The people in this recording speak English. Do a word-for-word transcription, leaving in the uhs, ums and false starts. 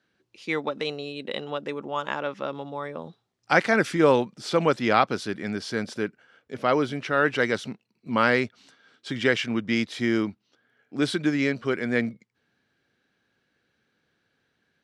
hear what they need and what they would want out of a memorial. I kind of feel somewhat the opposite in the sense that if I was in charge, I guess my suggestion would be to listen to the input and then